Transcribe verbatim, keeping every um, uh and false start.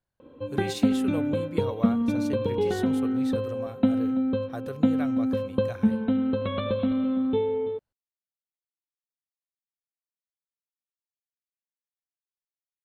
ऋषि सुनकनि बिहावा सासे British संसदनि सोद्रोमा आरो हादोरनि रां बाख्रिनि गाहाय।